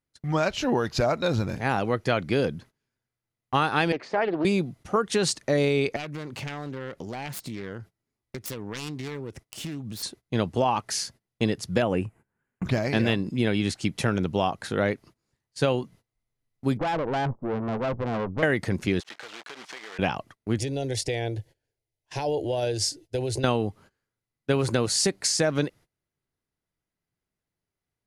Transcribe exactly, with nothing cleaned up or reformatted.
Well, that sure works out, doesn't it? Yeah, it worked out good. I, I'm excited. We purchased a Advent calendar last year. It's a reindeer with cubes, you know, blocks in its belly. Okay. And yeah. then, you know, you just keep turning the blocks, right? So we got it last year, and my wife and I were very confused because we couldn't figure it out. We didn't understand how it was. There was no, there was no six, seven,